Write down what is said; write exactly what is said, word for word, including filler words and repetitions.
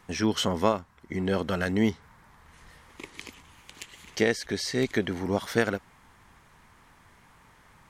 Un jour s'en va, une heure dans la nuit. Qu'est-ce que c'est que de vouloir faire la